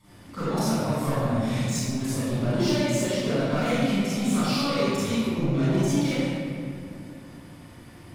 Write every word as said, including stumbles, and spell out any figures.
Comment ça conforme? Si vous ne le saviez pas déjà, il s'agit d'un appareil qui utilise un champ électrique ou magnétique.